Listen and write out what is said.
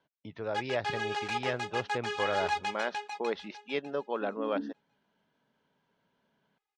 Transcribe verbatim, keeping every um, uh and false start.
y todavía se emitirían dos temporadas más coexistiendo con la nueva serie.